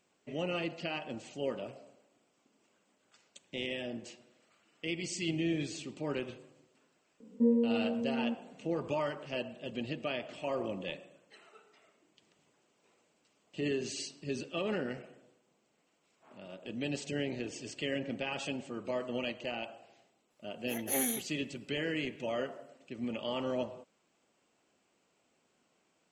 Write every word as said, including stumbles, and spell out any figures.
one-eyed cat in Florida, and A B C News reported uh, that poor Bart had, had been hit by a car one day. His his owner, uh, administering his, his care and compassion for Bart the one-eyed cat, uh, then proceeded to bury Bart, give him an honorable